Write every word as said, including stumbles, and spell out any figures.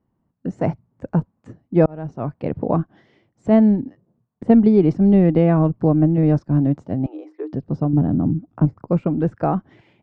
sätt att göra saker på. Sen, sen blir det som nu, det jag håller på med nu, jag ska ha en utställning i slutet på sommaren om allt går som det ska.